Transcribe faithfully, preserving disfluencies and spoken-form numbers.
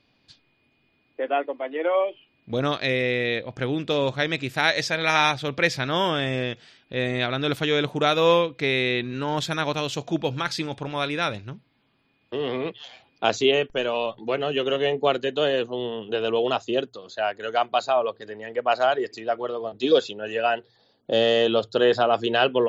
¿Qué tal, compañeros? Bueno, eh, os pregunto, Jaime, quizás esa es la sorpresa, ¿no? Eh, eh, hablando del fallo del jurado, que no se han agotado esos cupos máximos por modalidades, ¿no? Uh-huh. Así es, pero bueno, yo creo que en cuarteto es un, desde luego un acierto. O sea, creo que han pasado los que tenían que pasar y estoy de acuerdo contigo. Si no llegan eh, los tres a la final, por lo